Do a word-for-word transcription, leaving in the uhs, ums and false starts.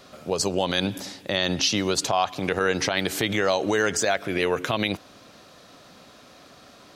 was a woman, and she was talking to her and trying to figure out where exactly they were coming from.